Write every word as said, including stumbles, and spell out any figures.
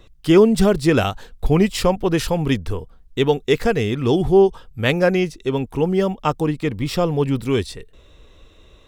কেওনঝাড় জেলা খনিজ সম্পদে সমৃদ্ধ এবং এখানে লৌহ, ম্যাঙ্গানিজ এবং ক্রোমিয়াম আকরিকের বিশাল মজুদ রয়েছে।